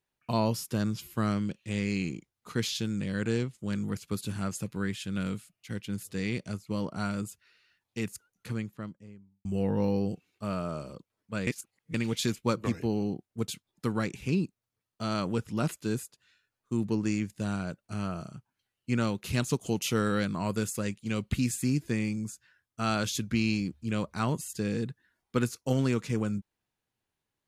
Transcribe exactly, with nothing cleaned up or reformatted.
all stems from a Christian narrative when we're supposed to have separation of church and state, as well as it's coming from a moral uh like which is what people right. which the right hate uh with leftists who believe that uh you know cancel culture and all this like you know P C things uh should be you know ousted, but it's only okay when